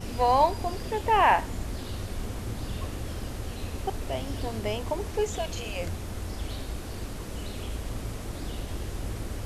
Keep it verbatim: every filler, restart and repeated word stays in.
Bom, como que você tá? Tô bem também. Como que foi seu dia?